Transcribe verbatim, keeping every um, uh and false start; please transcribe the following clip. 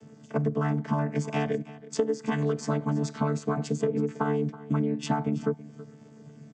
of the blind car is added. So this kind of looks like one of those car swatches that you would find when you're shopping for